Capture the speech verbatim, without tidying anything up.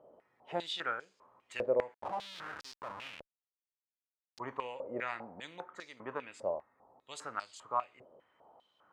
현실을 제대로 파악할 수 있다면 우리도 이러한 맹목적인 믿음에서 벗어날 수가 있다.